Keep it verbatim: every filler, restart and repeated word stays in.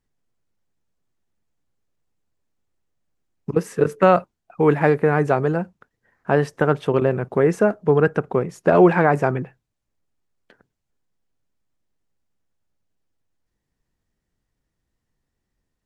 بص يا اسطى، اول حاجه كده عايز اعملها، عايز اشتغل شغلانه كويسه بمرتب كويس. ده اول حاجه عايز اعملها.